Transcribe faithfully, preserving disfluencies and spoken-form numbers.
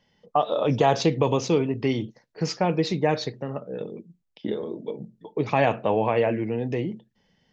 A- gerçek babası öyle değil. Kız kardeşi gerçekten e, ki- hayatta, o hayal ürünü değil.